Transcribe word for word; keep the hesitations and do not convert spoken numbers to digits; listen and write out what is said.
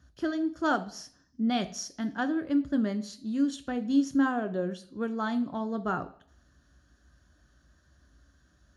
killing clubs, nets, and other implements used by these marauders were lying all about.